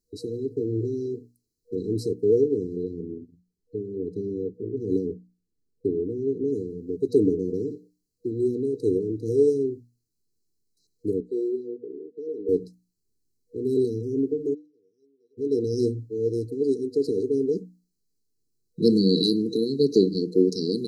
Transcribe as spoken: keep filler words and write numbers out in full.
Sau đó Phương có là em sẽ cố và làm người ta cũng hài lòng. Thì nó, nó là một cái trình độ nào đó. Tuy nhiên thì em thấy nhiều khi cũng khá là mệt. Cho nên là em cũng muốn vấn đề này, rồi thì có gì anh chia sẻ với em đấy. Nhưng mà em có cái trường hợp cụ thể